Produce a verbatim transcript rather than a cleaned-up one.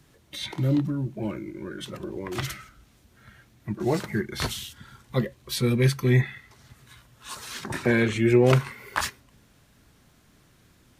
number one. Where's number one? Number one, here it is. Okay, so basically, as usual,